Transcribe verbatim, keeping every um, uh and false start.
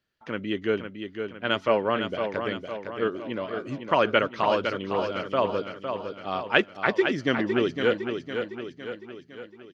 going to be a good, going to be a good N F L running back. I think, or, you know, he's probably better college than he was N F L. But uh, I, I think he's going to be really good. Really good. Really good. Really good.